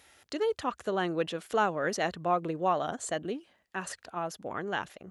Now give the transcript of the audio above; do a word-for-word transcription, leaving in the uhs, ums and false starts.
"Do they talk the language of flowers at Bogley Wollah, Sedley?" asked Osborne, laughing.